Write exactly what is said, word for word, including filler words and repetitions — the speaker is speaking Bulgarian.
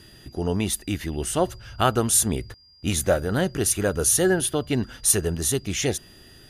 икономист и философ Адам Смит. Издадена е през хиляда седемстотин седемдесет и шеста